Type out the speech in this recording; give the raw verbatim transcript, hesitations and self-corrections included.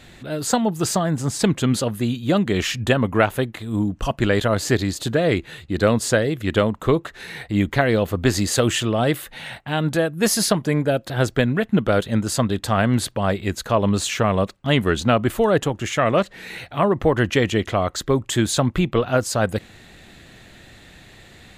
Uh, some of the signs and symptoms of the youngish demographic who populate our cities today. You don't save, you don't cook, you carry off a busy social life. And uh, this is something that has been written about in the Sunday Times by its columnist Charlotte Ivers. Now, before I talk to Charlotte, our reporter J J Clark spoke to some people outside the